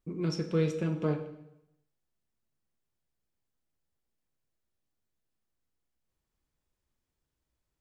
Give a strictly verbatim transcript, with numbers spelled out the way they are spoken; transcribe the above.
No se puede estampar.